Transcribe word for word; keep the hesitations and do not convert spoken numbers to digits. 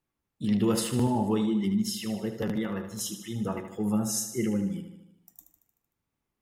Il doit souvent envoyer des missions rétablir la discipline dans les provinces éloignées.